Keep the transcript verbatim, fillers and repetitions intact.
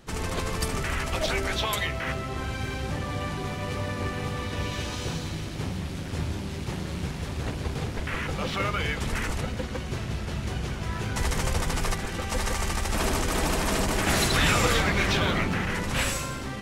Attacke target. Affirmative.